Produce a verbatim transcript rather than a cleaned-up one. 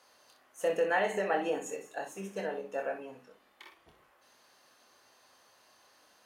Centenares de malienses asisten al enterramiento.